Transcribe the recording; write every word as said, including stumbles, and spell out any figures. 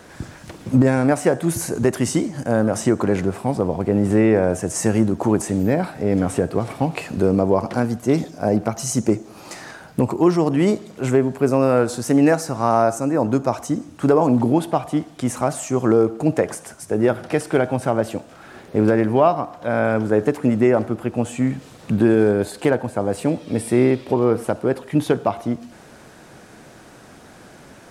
Bien, merci à tous d'être ici. Euh, merci au Collège de France d'avoir organisé euh, cette série de cours et de séminaires. Et merci à toi, Franck, de m'avoir invité à y participer. Donc aujourd'hui, je vais vous présenter, ce séminaire sera scindé en deux parties. Tout d'abord, une grosse partie qui sera sur le contexte, c'est-à-dire qu'est-ce que la conservation. Et vous allez le voir, euh, vous avez peut-être une idée un peu préconçue de ce qu'est la conservation, mais c'est, ça peut être qu'une seule partie